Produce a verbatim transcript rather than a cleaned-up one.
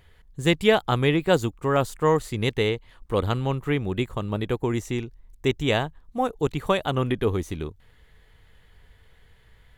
যেতিয়া আমেৰিকা যুক্তৰাষ্ট্ৰৰ ছিনেটে প্ৰধানমন্ত্ৰী মোদীক সন্মানিত কৰিছিল তেতিয়া মই অতিশয় আনন্দিত হৈছিলোঁ।